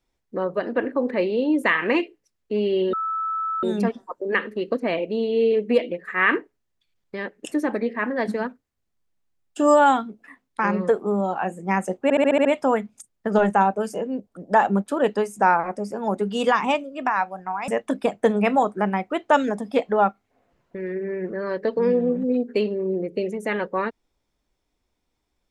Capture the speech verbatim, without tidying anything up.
mà vẫn vẫn không thấy giảm ấy thì ừ. trong trường hợp nặng thì có thể đi viện để khám. Yeah. Trước giờ bà đi khám bao giờ chưa? Chưa, toàn ừ. tự ở nhà giải quyết biết, biết, biết thôi. Được rồi, giờ tôi sẽ đợi một chút để tôi giờ tôi sẽ ngồi tôi ghi lại hết những cái bà vừa nói, sẽ thực hiện từng cái một, lần này quyết tâm là thực hiện được. Ừ, rồi tôi cũng ừ. tìm để tìm xem xem là có